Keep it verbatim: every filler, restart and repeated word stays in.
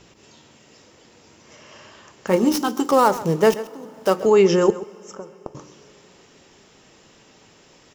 Конечно, ты классный, даже тут такой же сказал.